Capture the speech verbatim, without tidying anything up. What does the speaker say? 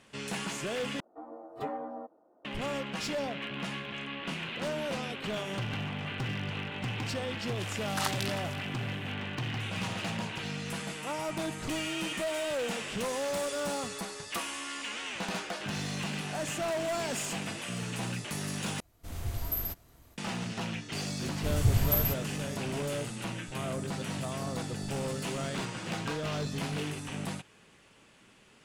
Save me, puncture, and I come, change your tire. I'm the queen bear corner. S O S. Return the blood without saying a word. Piled in the car in the pouring rain. The ivy leaf.